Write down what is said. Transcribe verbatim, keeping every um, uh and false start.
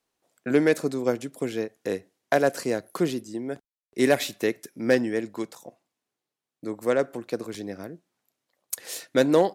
Le maître d'ouvrage du projet est Alatrea Cogedim et l'architecte Manuel Gautran. Donc voilà pour le cadre général. Maintenant,